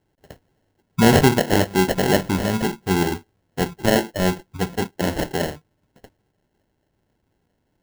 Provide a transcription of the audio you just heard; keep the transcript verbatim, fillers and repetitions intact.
Most of the athletes that represented Peru have played at the